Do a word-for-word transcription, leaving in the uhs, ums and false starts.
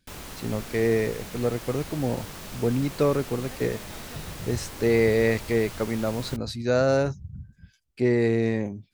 sino que pues lo recuerdo como bonito, recuerdo que este que caminamos en la ciudad, que